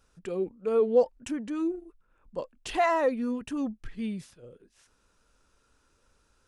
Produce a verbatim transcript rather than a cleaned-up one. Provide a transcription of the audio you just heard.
don't know what to do but tear you to pieces."